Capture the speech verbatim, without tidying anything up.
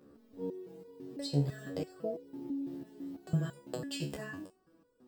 Przy nádechu to má počítat